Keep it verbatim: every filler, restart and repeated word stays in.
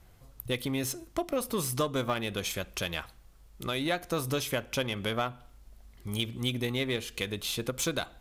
jakim jest po prostu zdobywanie doświadczenia. No i jak to z doświadczeniem bywa, nigdy nie wiesz, kiedy ci się to przyda.